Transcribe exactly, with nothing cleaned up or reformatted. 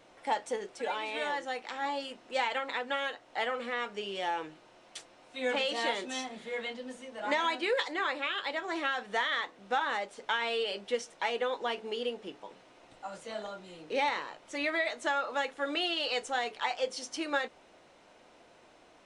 cut to to I, I am. Realize, like I yeah I don't I'm not I don't have the um, fear patience. of attachment and fear of intimacy that I no have. I do no I have I definitely have that, but I just I don't like meeting people. Oh, see, I love meeting people. Yeah, so you're very so like for me it's like I, it's just too much.